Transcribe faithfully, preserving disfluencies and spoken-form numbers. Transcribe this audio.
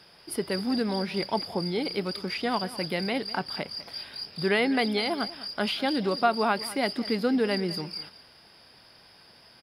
C'est à vous de manger en premier et votre chien aura sa gamelle après. De la même manière, un chien ne doit pas avoir accès à toutes les zones de la maison.